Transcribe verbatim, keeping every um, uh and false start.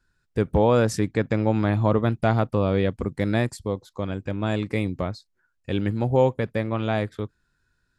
Te puedo decir que tengo mejor ventaja todavía porque en Xbox con el tema del Game Pass, el mismo juego que tengo en la Xbox